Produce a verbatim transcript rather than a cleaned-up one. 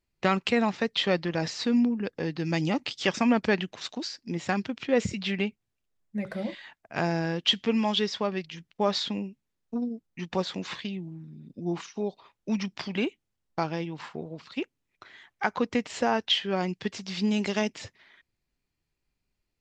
dans lequel en fait tu as de la semoule euh, de manioc qui ressemble un peu à du couscous, mais c'est un peu plus acidulé. D'accord. Euh, tu peux le manger soit avec du poisson ou du poisson frit ou, ou au four ou du poulet, pareil au four ou frit. À côté de ça, tu as une petite vinaigrette